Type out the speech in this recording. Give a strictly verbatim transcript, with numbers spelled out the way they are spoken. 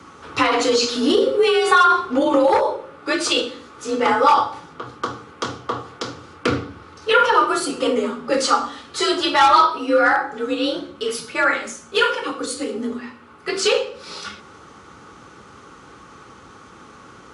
발전시키기 위해서 뭐로? 그렇지? develop. 이렇게 바꿀 수 있겠네요. 그렇죠? To develop your reading experience. 이렇게 바꿀 수도 있는 거야. 그치?